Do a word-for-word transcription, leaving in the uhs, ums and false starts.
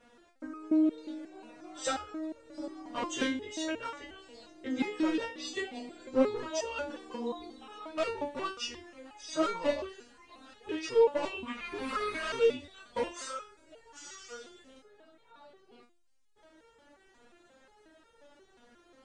So, I'll take this for nothing. If you go next stick, I will try the more. I will punch you so hard that your bottom will bleed off.